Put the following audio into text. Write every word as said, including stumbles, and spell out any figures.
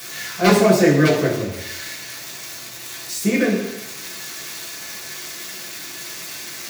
I just want to say real quickly, Stephen,